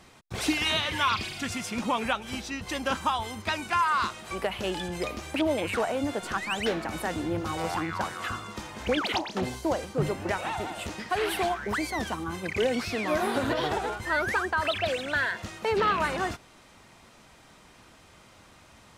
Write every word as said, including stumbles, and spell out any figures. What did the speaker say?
天哪，这些情况让医师真的好尴尬。一个黑衣人，他就问我说：“哎，那个叉叉院长在里面吗？我想找他。”我一看不对，所以我就不让他进去。他就说：“我是校长啊，你不认识吗？”常上刀都被骂，被骂完以后。